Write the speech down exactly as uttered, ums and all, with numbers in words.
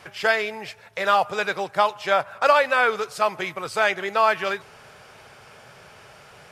change in our political culture. And I know that some people are saying to me, Nigel, it's